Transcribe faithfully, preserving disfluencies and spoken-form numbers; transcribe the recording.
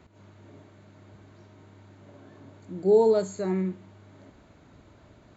голосом